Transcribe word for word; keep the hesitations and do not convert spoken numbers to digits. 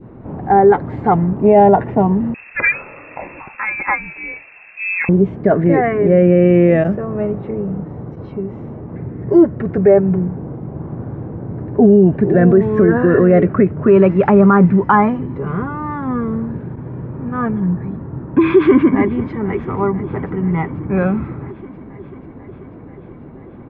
Uh, Laksam. Yeah, Laksam. This job it. Yeah, yeah, yeah, yeah. So many trees to choose. Ooh, putu bamboo. Ooh, putu Ooh, bamboo is so right. good. Oh, yeah, the kuih-kuih lagi ayam madu I. Ah, now I'm hungry. Tadi macam like seorang buka daripada net. Yeah.